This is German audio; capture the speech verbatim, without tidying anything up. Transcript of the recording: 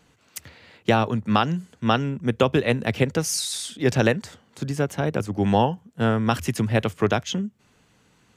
Ja, und Mann, Mann mit Doppel-N erkennt das ihr Talent zu dieser Zeit, also Gaumont, äh, macht sie zum Head of Production.